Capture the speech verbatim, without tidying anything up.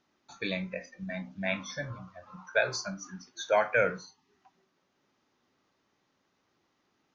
Gospel and Testament mention him having twelve sons and six daughters.